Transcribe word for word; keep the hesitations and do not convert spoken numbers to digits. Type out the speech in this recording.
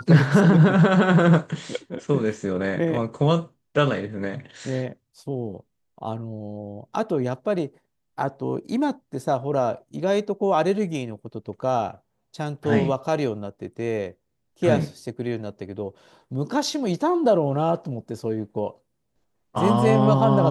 そうですよね。まあ、ね、困らないですね。ね、そう。あのーあと、やっぱり、あと、今ってさ、ほら、意外とこう、アレルギーのこととか、ちゃんと分はい。かるようになってて、ケアはい。してくれるようになったけど、昔もいたんだろうなと思って、そういう子。全然分かんなか